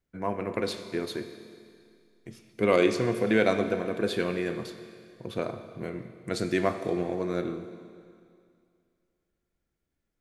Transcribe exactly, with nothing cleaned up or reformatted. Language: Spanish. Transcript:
Más o menos parecido, sí. Pero ahí se me fue liberando el tema de la presión y demás. O sea, me, me sentí más cómodo con el,